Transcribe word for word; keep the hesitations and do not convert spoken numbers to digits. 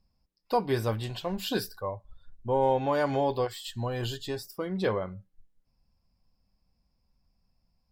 Tobie zawdzięczam wszystko, bo moja młodość, moje życie jest twoim dziełem.